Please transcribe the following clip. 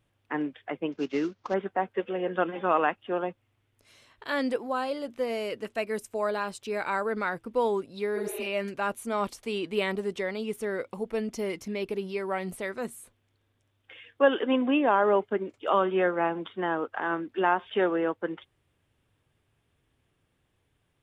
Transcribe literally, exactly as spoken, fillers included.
and I think we do quite effectively in Donegal, actually. And while the, the figures for last year are remarkable, you're saying that's not the, the end of the journey. You're hoping to, to make it a year-round service? Well, I mean, we are open all year round now. Um, last year we opened